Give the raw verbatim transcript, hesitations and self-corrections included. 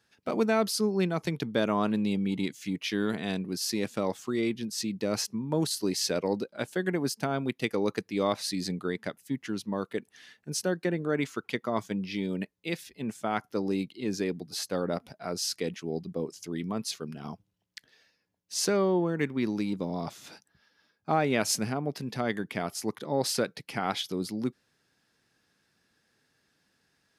But with absolutely nothing to bet on in the immediate future, and with C F L free agency dust mostly settled, I figured it was time we take a look at the off-season Grey Cup futures market and start getting ready for kickoff in June, if in fact the league is able to start up as scheduled about three months from now. So where did we leave off? Ah yes, the Hamilton Tiger Cats looked all set to cash those lucrative